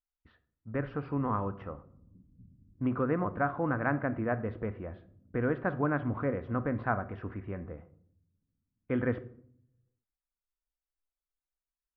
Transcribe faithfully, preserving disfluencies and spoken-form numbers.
Versos uno a ocho. Nicodemo trajo una gran cantidad de especias, pero estas buenas mujeres no pensaba que suficiente. El res